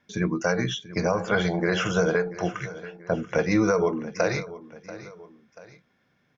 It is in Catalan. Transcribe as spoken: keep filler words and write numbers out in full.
tributaris i d'altres ingressos de dret públic, en període voluntari